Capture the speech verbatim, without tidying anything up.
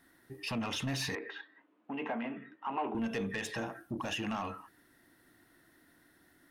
són els més secs, únicament amb alguna tempesta ocasional.